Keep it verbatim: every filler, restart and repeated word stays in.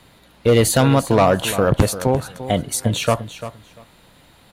It is somewhat large for a pistol and is constructed